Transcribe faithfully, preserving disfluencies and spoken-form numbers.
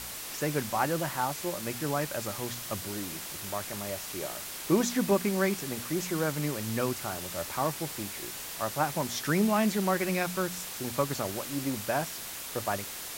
Say goodbye to the hassle and make your life as a host a breeze with MarketMySTR. Boost your booking rates and increase your revenue in no time with our powerful features. Our platform streamlines your marketing efforts so you can focus on what you do best, providing